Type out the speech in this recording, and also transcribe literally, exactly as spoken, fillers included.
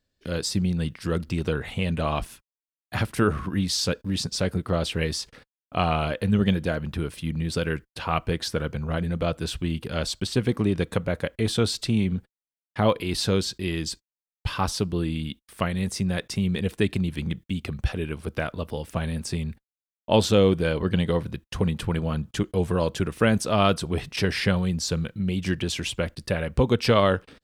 uh, seemingly drug dealer handoff after a re- recent cyclocross race. Uh, and then we're going to dive into a few newsletter topics that I've been writing about this week, uh, specifically the Qhubeka ASOS team, how ASOS is possibly financing that team, and if they can even be competitive with that level of financing. Also, the we're going to go over the twenty twenty-one to, overall Tour de France odds, which are showing some major disrespect to Tadej Pogačar,